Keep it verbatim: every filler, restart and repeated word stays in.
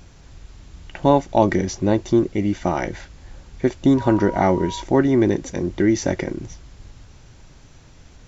twelve August nineteen eighty-five, fifteen hundred hours forty minutes and three seconds.